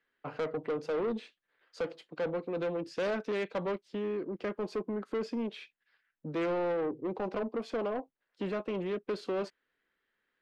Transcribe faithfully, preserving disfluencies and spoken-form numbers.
marcar com o plano de saúde, só que tipo, acabou que não deu muito certo, e aí acabou que o que aconteceu comigo foi o seguinte, deu encontrar um profissional que já atendia pessoas